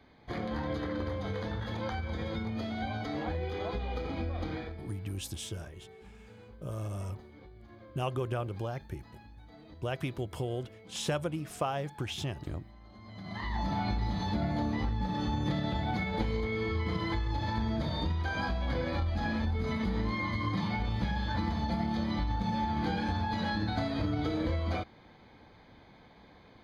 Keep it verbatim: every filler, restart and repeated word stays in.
Reduce the size. Uh, now I'll go down to black people. Black people polled seventy-five percent. Yep.